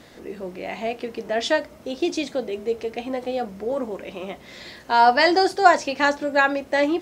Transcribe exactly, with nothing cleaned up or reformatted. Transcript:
हो गया है, क्योंकि दर्शक एक ही चीज को देख देख के कहीं ना कहीं अब बोर हो रहे हैं। वेल दोस्तों, आज के खास प्रोग्राम में इतना ही।